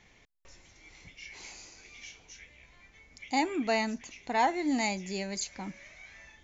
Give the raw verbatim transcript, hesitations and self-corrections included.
mband правильная девочка